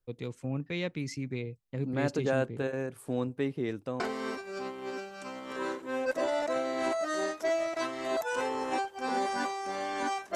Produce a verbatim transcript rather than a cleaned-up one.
होते हो, फोन पे या पीसी पे या फिर प्ले मैं तो स्टेशन पे? ज़्यादातर फ़ोन पे ही खेलता हूँ।